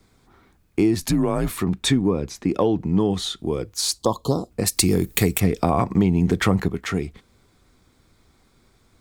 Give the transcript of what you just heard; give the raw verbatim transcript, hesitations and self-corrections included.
is derived from two words. The Old Norse word stokkr, S T O K K R, meaning the trunk of a tree.